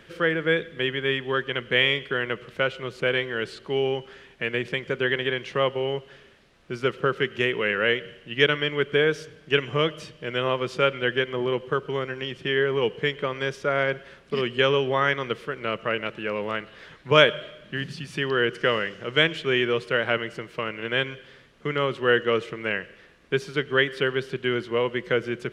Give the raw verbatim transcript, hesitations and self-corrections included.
afraid of it. Maybe they work in a bank or in a professional setting or a school, and they think that they're going to get in trouble. This is the perfect gateway, right? You get them in with this, get them hooked, and then all of a sudden they're getting a little purple underneath here, a little pink on this side, a little yellow line on the front. No, probably not the yellow line. But you, you see where it's going. Eventually, they'll start having some fun, and then who knows where it goes from there. This is a great service to do as well because it's a